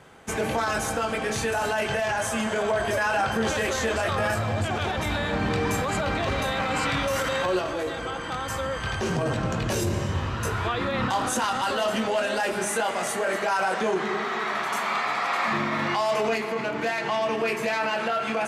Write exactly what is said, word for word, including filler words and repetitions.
Defined stomach and shit, I like that. I see you been working out, I appreciate shit like that. Hold up, wait. Hold up. On top, I love you more than life itself, I swear to God I do. All the way from the back, all the way down, I love you. I